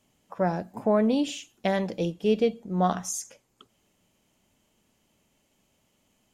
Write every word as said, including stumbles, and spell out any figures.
Corniche and a gated mosque.